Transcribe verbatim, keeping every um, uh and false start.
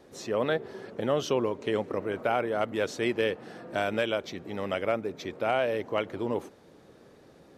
E non solo che un proprietario abbia sede eh, nella, in una grande città e qualcuno